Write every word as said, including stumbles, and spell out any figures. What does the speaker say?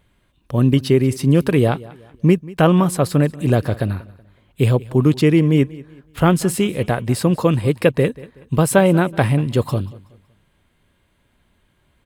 ᱯᱚᱱᱰᱤᱪᱮᱨᱤ ᱥᱤᱧᱚᱛ ᱨᱮᱭᱟᱜ ᱢᱤᱫ ᱛᱟᱞᱢᱟ ᱥᱟᱥᱚᱱᱮᱫ ᱮᱞᱟᱠᱟ ᱠᱟᱱᱟ ᱾ ᱮᱦᱚᱵ ᱯᱩᱰᱩᱪᱮᱨᱤ ᱢᱤᱫ ᱯᱷᱨᱟᱸᱥᱤᱥᱤ ᱮᱴᱟᱜ ᱫᱤᱥᱚᱢ ᱠᱷᱚᱱ ᱦᱮᱡ ᱠᱟᱛᱮ ᱵᱟᱥᱟ ᱮᱱᱟ ᱛᱟᱦᱮᱱ ᱡᱚᱠᱷᱚᱱ